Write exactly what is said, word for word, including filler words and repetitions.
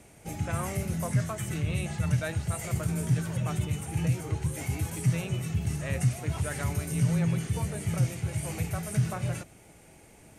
Então, qualquer paciente, na verdade a gente está trabalhando com os pacientes que têm grupo de risco, que têm é, suspeito de H um N um, e é muito importante para a gente nesse momento estar fazendo parte da